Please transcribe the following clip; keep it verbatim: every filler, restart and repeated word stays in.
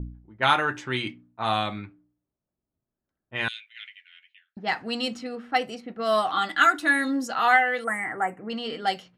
We gotta retreat. Um, and we gotta get out of here. Yeah, we need to fight these people on our terms. Our land, like we need, like